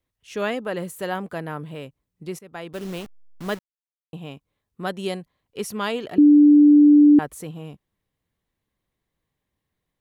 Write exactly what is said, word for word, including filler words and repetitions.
शुऐब अलैहिस्सलाम का नाम है जिसे बाइबल में मदयन हैं मदयन इस्माईल अलैहिस्सलाम से हैं।